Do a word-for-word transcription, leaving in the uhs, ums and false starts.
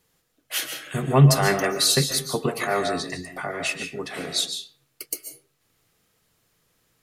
At one time there were six public houses in the parish of Woodhurst.